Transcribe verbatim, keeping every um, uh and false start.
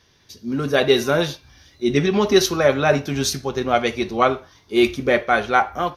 Mélodia des Anges. Et depuis monter sur live là, il toujours supporté nous avec étoile et qui bail page là en